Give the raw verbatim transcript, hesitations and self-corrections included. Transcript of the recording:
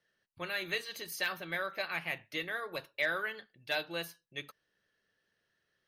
When I visited South America, I had dinner with Aaron Douglas Nicole.